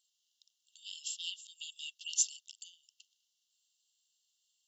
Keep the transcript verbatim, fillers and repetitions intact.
Find for me my bracelet account.